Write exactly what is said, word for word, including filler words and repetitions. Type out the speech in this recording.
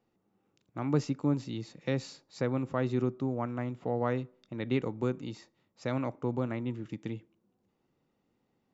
number sequence is S seven five zero two one nine four Y and date of birth is seven October nineteen fifty three